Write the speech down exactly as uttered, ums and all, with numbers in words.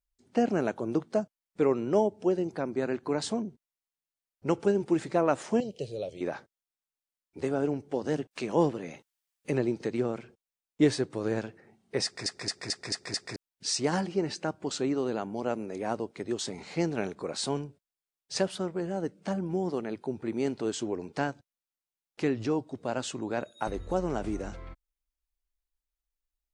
externa en la conducta, pero no pueden cambiar el corazón. No pueden purificar las fuentes de la vida. Debe haber un poder que obre en el interior, y ese poder es que, es que, es que, es que, es que, es que. Si alguien está poseído del amor abnegado que Dios engendra en el corazón, se absorberá de tal modo en el cumplimiento de su voluntad que el yo ocupará su lugar adecuado en la vida